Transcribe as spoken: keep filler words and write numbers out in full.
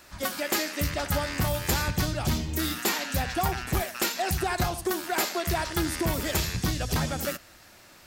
Get, get this is just one more time to the beat and you don't quit. It's that old school rap with that new school hit. See the pipe and